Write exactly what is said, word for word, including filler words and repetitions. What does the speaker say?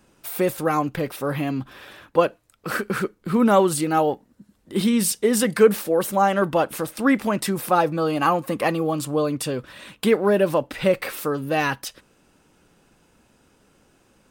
fifth round pick for him. But who knows, you know, he's is a good fourth liner, but for three point two five million dollars, I don't think anyone's willing to get rid of a pick for that.